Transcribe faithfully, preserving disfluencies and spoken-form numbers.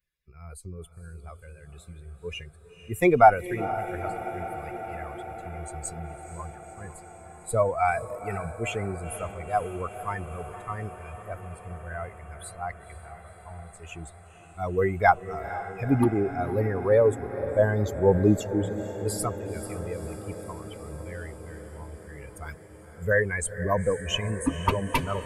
Uh, some of those printers out there that are just using bushing. You think about it, a three D printer has to print for like eight hours continuously, some of these larger prints. So, uh, you know, bushings and stuff like that will work fine, but over time, uh, definitely it's going to wear out. You can have slack, you can have tolerance issues. Uh, where you got uh, heavy-duty uh, linear rails with bearings, rolled lead screws. This is something that's going to be able to keep tolerance for a very, very long period of time. Very nice, well-built machine. It's a metal, metal